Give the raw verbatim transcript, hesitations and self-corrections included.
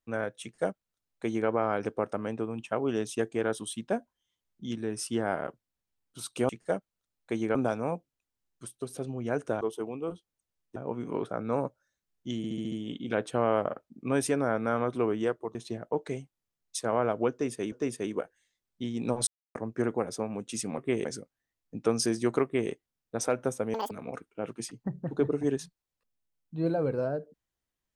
una chica que llegaba al departamento de un chavo y le decía que era su cita y le decía, pues qué onda, chica, que llegaba, ¿no? Pues tú estás muy alta, dos segundos, ya, obvio, o sea, no. Y, y la chava no decía nada, nada más lo veía porque decía, ok, se daba la vuelta y se iba y se iba. Y no, se rompió el corazón muchísimo que eso. Entonces yo creo que las altas también son amor, claro que sí. ¿Tú qué prefieres? Yo la verdad